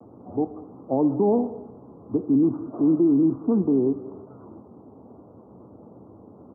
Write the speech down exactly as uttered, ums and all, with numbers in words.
book, although the in, in the initial days